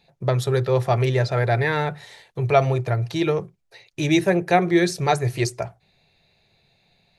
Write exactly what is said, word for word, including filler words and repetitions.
Van sobre todo familias a veranear, un plan muy tranquilo. Ibiza, en cambio, es más de fiesta.